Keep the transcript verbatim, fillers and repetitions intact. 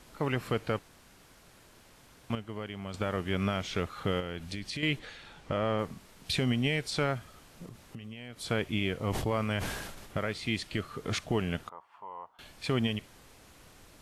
Яковлев, это мы говорим о здоровье наших детей. Все меняется, меняются и планы российских школьников. Сегодня они